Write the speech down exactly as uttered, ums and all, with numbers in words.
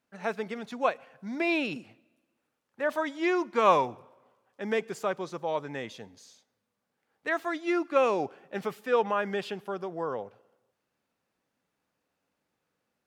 has been given to what? Me. Therefore you go and make disciples of all the nations. Therefore you go and fulfill my mission for the world.